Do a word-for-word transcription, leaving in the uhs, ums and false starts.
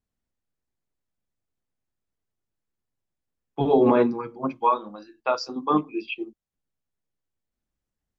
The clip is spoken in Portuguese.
Pô, mas não é bom de bola, não, mas ele tá sendo banco desse time.